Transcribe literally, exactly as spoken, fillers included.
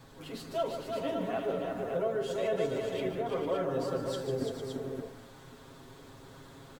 She still she didn't have an understanding. She never learned this in school.